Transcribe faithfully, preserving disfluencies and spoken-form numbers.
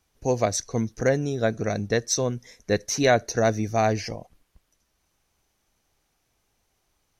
povas kompreni la grandecon de tia travivaĵo.